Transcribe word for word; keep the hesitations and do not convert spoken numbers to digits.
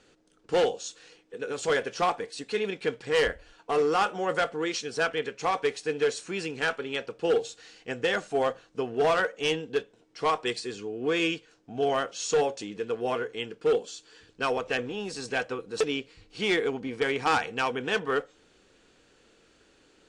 poles. Sorry, at the tropics. You can't even compare. A lot more evaporation is happening at the tropics than there's freezing happening at the poles. And therefore, the water in the tropics is way more salty than the water in the poles. Now, what that means is that the, the acidity here, it will be very high. Now, remember,